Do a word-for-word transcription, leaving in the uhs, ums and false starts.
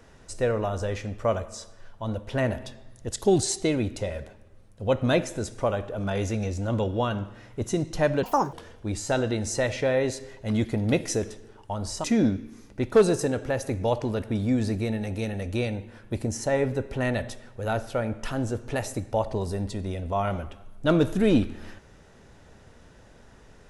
sterilization products on the planet. It's called SteriTab. What makes this product amazing is, number one, it's in tablet form. We sell it in sachets and you can mix it on some. Two, because it's in a plastic bottle that we use again and again and again, we can save the planet without throwing tons of plastic bottles into the environment. Number three,